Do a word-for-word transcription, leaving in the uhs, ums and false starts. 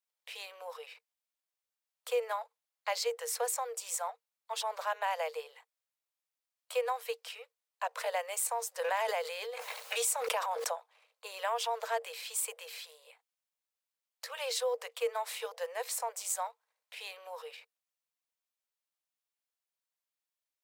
puis il mourut. Kénan, âgé de soixante-dix ans, engendra Mahalaleel. Kénan vécut, après la naissance de Mahalaleel, huit cent quarante ans, et il engendra des fils et des filles. Tous les jours de Kénan furent de neuf cent dix ans, puis il mourut.